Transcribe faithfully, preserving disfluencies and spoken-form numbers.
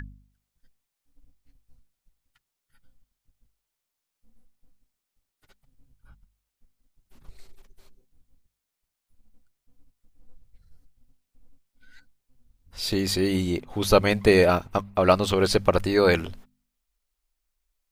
Sí, sí, y justamente a- a- hablando sobre ese partido del,